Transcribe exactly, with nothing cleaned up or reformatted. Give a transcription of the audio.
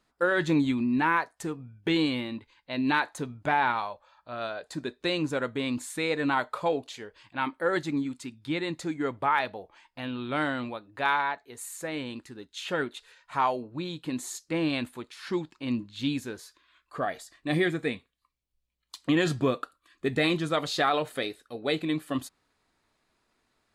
urging you not to bend and not to bow uh, to the things that are being said in our culture. And I'm urging you to get into your Bible and learn what God is saying to the church, how we can stand for truth in Jesus Christ. Now, here's the thing. In his book, The Dangers of a Shallow Faith, Awakening from